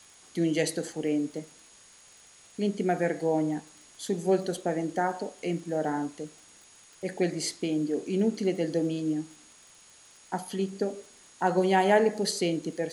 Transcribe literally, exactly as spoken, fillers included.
di un gesto furente, l'intima vergogna sul volto spaventato e implorante, e quel dispendio inutile del dominio. Afflitto, agoniai ali possenti per